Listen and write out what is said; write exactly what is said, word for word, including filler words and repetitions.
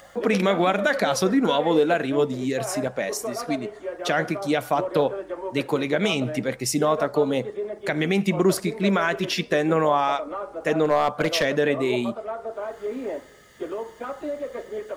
prima, guarda caso, di nuovo dell'arrivo di Irsina Pestis, quindi c'è anche chi ha fatto dei collegamenti, perché si nota come cambiamenti bruschi climatici tendono a, tendono a precedere dei,